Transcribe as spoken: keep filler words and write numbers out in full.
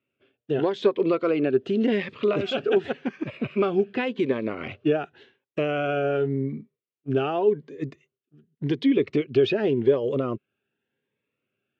Ja. Was dat omdat ik alleen naar de tiende heb geluisterd? of, maar hoe kijk je daarnaar? Ja, um, nou, d- d- natuurlijk, er zijn wel een aantal